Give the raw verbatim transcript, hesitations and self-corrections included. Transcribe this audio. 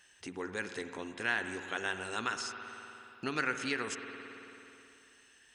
y volverte a encontrar y ojalá nada más. No me refiero